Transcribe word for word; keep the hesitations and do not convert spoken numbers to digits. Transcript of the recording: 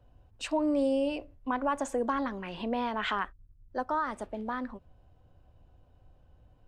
ช่วงนี้มัดว่าจะซื้อบ้านหลังใหม่ให้แม่นะคะแล้วก็อาจจะเป็นบ้านของ